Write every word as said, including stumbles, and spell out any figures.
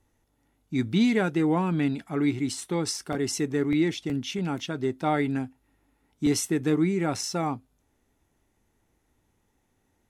Iubirea de oameni a lui Hristos care se dăruiește în cina cea de taină este dăruirea sa